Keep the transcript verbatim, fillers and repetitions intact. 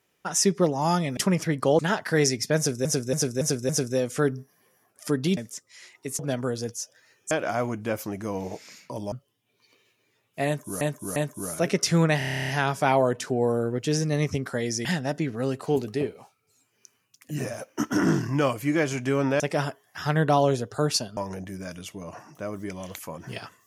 not super long, and twenty-three gold, not crazy expensive. This of this of this of this of the for for D it's it's members. It's that I would definitely go along. And it's, right, and it's, right, and it's right. like a two and a half hour tour, which isn't anything crazy. Man, that'd be really cool to do. Yeah. No, if you guys are doing that, it's like a hundred dollars a person. I'm going to do that as well. That would be a lot of fun. Yeah.